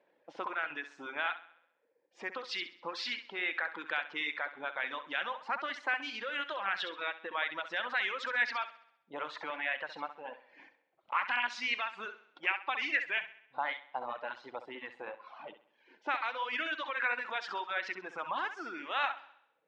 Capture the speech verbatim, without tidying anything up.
早速なんですが、瀬戸市都市計画課計画係の矢野聡さんにいろいろとお話を伺ってまいります。矢野さん、よろしくお願いします。よろしくお願いいたします。新しいバス、やっぱりいいですね。はい、あの新しいバスいいです。はい。さあ、あのいろいろとこれからね詳しくお伺いしていくんですが、まずは